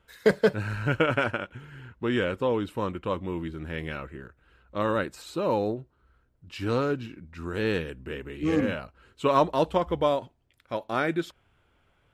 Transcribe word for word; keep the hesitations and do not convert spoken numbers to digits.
But yeah, it's always fun to talk movies and hang out here. All right, so Judge Dredd, baby, yeah. Mm. So I'll, I'll talk about how I dis-